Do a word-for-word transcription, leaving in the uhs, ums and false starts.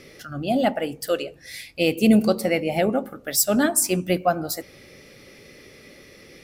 gastronomía en la prehistoria. Eh, tiene un coste de diez euros por persona, siempre y cuando se